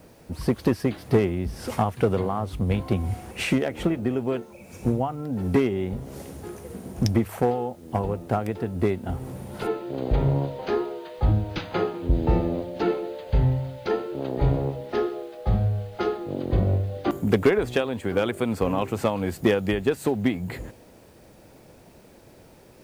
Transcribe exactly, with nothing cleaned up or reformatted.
sixty-six days after the last meeting, she actually delivered one day before our targeted date now. The greatest challenge with elephants on ultrasound is they are, they are just so big.